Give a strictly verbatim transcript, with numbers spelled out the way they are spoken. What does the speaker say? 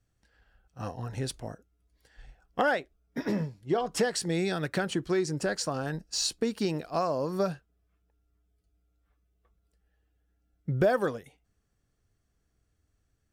uh, on his part. All right. Y'all text me on the Country Pleasing text line. Speaking of Beverly,